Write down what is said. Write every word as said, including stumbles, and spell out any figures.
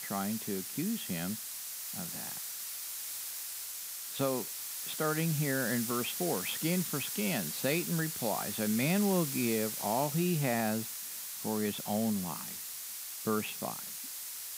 trying to accuse him of that. So, starting here in verse four, skin for skin, Satan replies, a man will give all he has for his own life. Verse five,